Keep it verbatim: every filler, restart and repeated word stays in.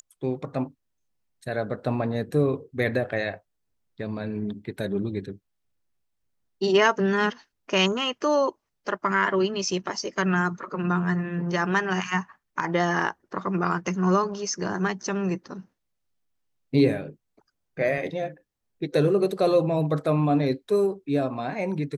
Tuh pertem cara bertemannya itu beda kayak zaman kita dulu gitu. Iya, benar. Kayaknya itu terpengaruh ini sih pasti karena perkembangan zaman lah ya. Ada perkembangan teknologi segala macam gitu. Iya, kayaknya kita dulu gitu kalau mau berteman itu ya main gitu